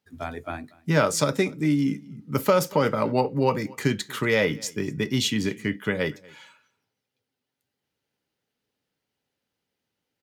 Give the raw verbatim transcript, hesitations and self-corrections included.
Valley Bank. Yeah, so I think the the first point about what, what it could create, the, the issues it could create,